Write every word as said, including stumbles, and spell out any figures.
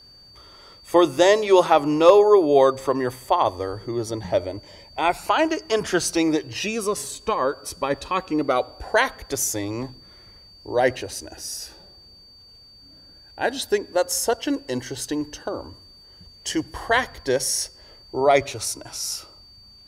For then you will have no reward from your Father who is in heaven. And I find it interesting that Jesus starts by talking about practicing righteousness. I just think that's such an interesting term, to practice righteousness.